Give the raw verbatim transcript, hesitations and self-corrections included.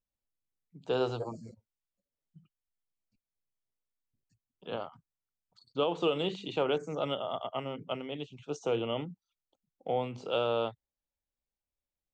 Der ist ja, ja. Glaubst du oder nicht, ich habe letztens an, an, an einem ähnlichen Quiz teilgenommen und äh,